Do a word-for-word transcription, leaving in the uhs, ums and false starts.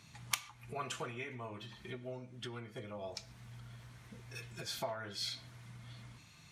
one twenty-eight mode, it won't do anything at all as far as